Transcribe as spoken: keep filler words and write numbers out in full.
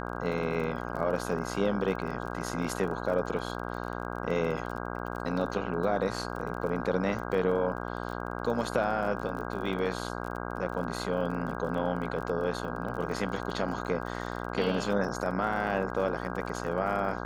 eh, ahora hasta diciembre, que decidiste buscar otros eh, en otros lugares eh, por internet, pero ¿cómo está donde tú vives la condición económica y todo eso, ¿no? Porque siempre escuchamos que, que Sí. Venezuela está mal, toda la gente que se va,